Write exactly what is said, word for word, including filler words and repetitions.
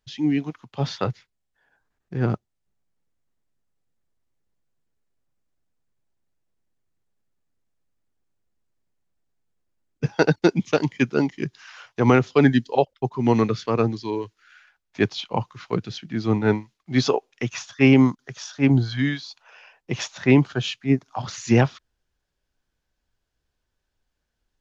was irgendwie gut gepasst hat. Ja, danke, danke. Ja, meine Freundin liebt auch Pokémon und das war dann so, die hat sich auch gefreut, dass wir die so nennen. Und die ist auch extrem, extrem süß, extrem verspielt, auch sehr